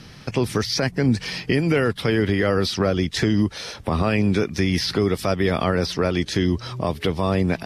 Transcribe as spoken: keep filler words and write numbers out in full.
for second in their Toyota Yaris Rally two behind the Skoda Fabia R S Rally two of Divine